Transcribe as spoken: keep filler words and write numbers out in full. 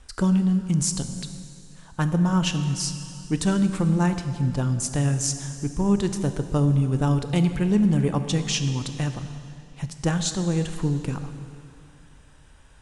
It's gone in an instant, and the Marchioness, returning from lighting him downstairs, reported that the pony, without any preliminary objection whatever, had dashed away at full gallop.